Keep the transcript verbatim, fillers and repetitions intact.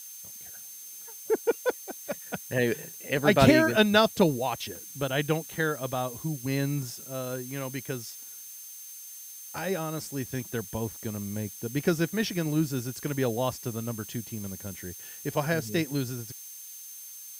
Hey, everybody, I care enough to watch it, but I don't care about who wins, uh, you know, because I honestly think they're both going to make the, because if Michigan loses, it's going to be a loss to the number two team in the country. If Ohio mm-hmm. State loses, it's